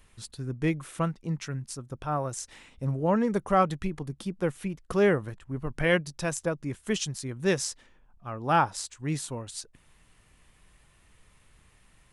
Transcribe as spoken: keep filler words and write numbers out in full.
to the big front entrance of the palace. In warning the crowd of people to keep their feet clear of it, we prepared to test out the efficiency of this, our last resource.